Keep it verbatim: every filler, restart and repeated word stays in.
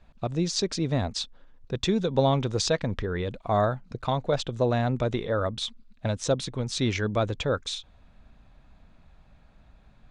Of these six events, the two that belong to the second period are the conquest of the land by the Arabs and its subsequent seizure by the Turks.